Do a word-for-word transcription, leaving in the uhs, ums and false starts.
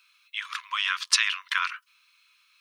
yw'r mwyaf teyrngar.